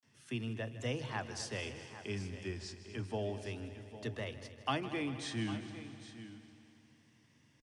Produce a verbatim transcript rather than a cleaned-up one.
feeling that they have a say in this evolving debate. I'm going to